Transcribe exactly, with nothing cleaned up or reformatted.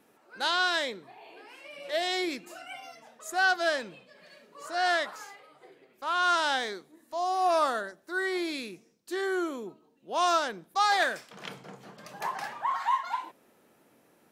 nine, eight, seven, six, five, four, three, two, one, fire!